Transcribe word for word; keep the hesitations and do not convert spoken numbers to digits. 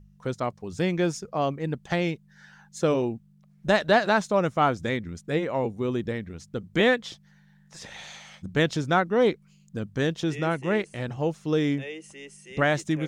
Kristaps Porzingis um, in the paint. So that that that starting five is dangerous. They are really dangerous. The bench, the bench is not great. The bench is this not great, is, and hopefully Brad Stevens